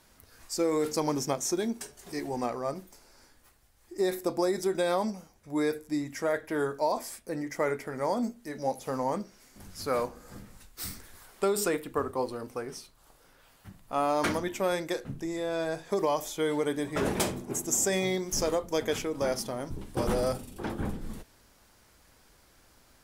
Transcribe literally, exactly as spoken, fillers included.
So if someone is not sitting, it will not run. If the blades are down with the tractor off and you try to turn it on, it won't turn on. So those safety protocols are in place. Um, let me try and get the uh, hood off, show you what I did here. It's the same setup like I showed last time, but uh,